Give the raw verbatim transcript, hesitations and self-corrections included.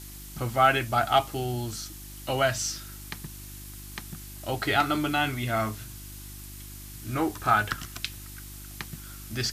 provided by Apple's O S. Okay, at number nine we have Notepad. This